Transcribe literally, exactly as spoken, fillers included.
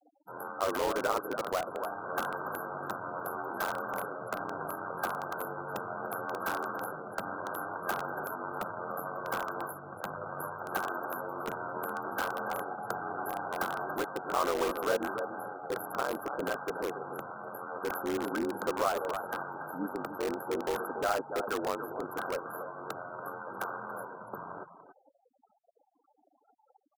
are loaded onto the platform. With the counterweight ready, it's time to connect the cable. The team reads the rider, using thin cable to guide thicker ones into place.